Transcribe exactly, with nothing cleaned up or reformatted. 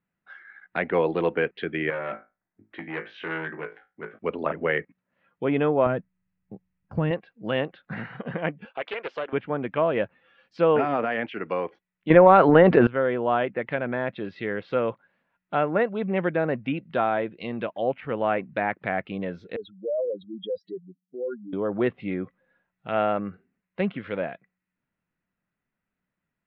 I go a little bit to the uh, to the absurd with, with, with lightweight. Well, you know what, Clint, Lint, I, I can't decide which one to call you. So no, I answer to both. You know what, Lint is very light. That kind of matches here. So uh, Lint, we've never done a deep dive into ultralight backpacking as as well as we just did for you or with you. Um, thank you for that.